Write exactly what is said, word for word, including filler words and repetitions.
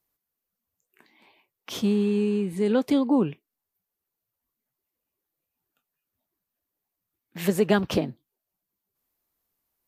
כי זה לא תרגול. וזה גם כן.